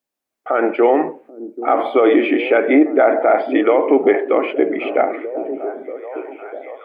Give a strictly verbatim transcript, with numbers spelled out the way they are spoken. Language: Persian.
پنجم، افزایش شدید در تحصیلات و بهداشت بیشتر.